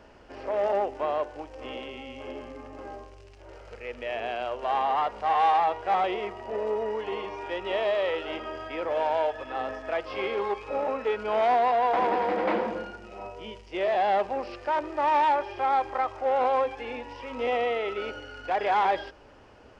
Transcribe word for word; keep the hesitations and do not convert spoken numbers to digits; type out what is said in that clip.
Большого пути. Гремела атака, и пули звенели, и ровно строчил пулемет. И девушка наша проходит в шинели, горящей